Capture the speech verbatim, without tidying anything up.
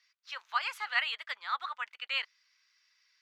என் வயசை வேற எதுக்கு ஞாபகப்படுத்திக்கிட்டே இருக்கு?